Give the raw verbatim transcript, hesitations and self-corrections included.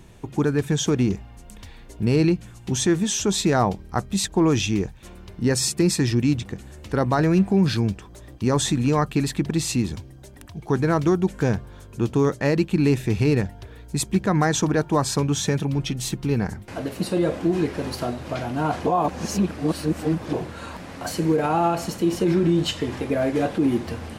procura a Defensoria. Nele, o serviço social, a psicologia e a assistência jurídica trabalham em conjunto e auxiliam aqueles que precisam. O coordenador do C A M, doutor Eric Lê Ferreira, explica mais sobre a atuação do Centro Multidisciplinar. A Defensoria Pública do Estado do Paraná atua assegurar assistência jurídica integral e gratuita.